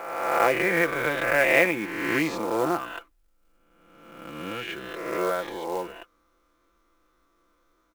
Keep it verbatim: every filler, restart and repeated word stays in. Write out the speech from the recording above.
I give any reasonable amount.